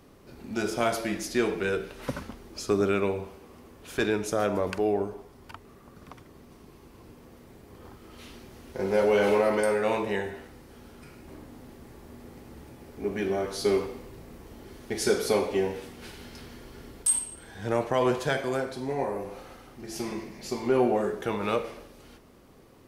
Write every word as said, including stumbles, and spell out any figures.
this high-speed steel bit so that it'll fit inside my bore. And that way when I mount it on here, it'll be like so, except sunk in. And I'll probably tackle that tomorrow. Be some, some mill work coming up.